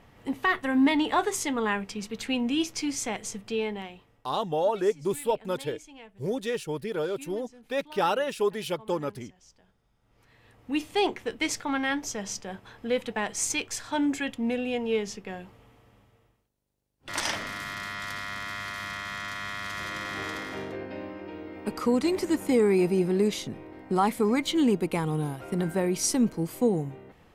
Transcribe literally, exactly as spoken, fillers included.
In fact, there are many other similarities between these two sets of D N A. આ mall એક દુઃસ્વપ્ન છે. હું જે શોધી રહ્યો છું તે ક્યારેય શોધી શકતો નથી. We think that this common ancestor lived about six hundred million years ago. According to the theory of evolution, life originally began on Earth in a very simple form.